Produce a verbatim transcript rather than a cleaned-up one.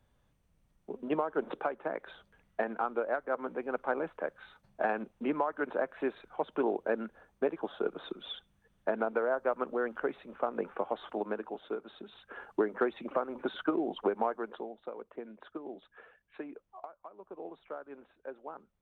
New migrants pay tax, and under our government they're going to pay less tax. And new migrants access hospital and medical services. And under our government, we're increasing funding for hospital and medical services. We're increasing funding for schools, where migrants also attend schools. See, I, I look at all Australians as one.